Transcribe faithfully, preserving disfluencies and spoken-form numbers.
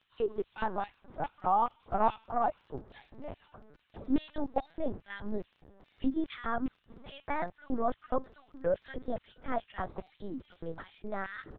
ชีวิตอร่อยรักร้อนรักอร่อยสูตรเมนูบะหมี่ปลาหมึกวิธีทำใช้แป้งปรุงรสครบสูตรรสกระเทียมพริกไทยกระเทียมใส่ภาชนะ